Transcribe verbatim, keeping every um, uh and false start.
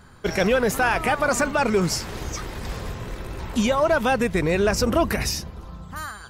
El camión está acá para salvarlos. Y ahora va a detener las rocas.